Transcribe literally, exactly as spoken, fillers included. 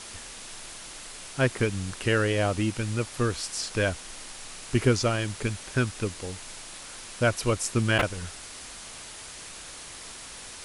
I couldn't carry out even the first step, because I am contemptible. That's what's the matter.